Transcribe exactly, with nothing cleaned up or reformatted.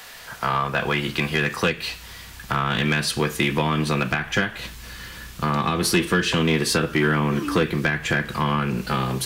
Uh, that way he can hear the click uh, and mess with the volumes on the backtrack. Uh, obviously, first you'll need to set up your own click and backtrack on um,